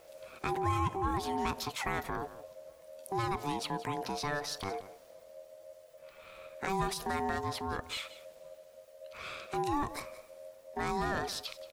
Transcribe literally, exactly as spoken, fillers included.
And where it wasn't meant to travel, none of these will bring disaster. I lost my mother's watch. And look, my last.